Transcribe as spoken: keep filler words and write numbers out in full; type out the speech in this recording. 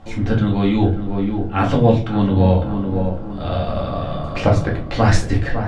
Тэр нөгөө юу алга болдгоо нөгөө нөгөө пластик пластик